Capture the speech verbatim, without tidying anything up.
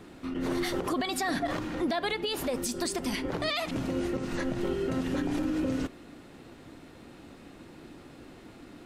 小紅ちゃん、ダブルピースでじっとしてて。えっ、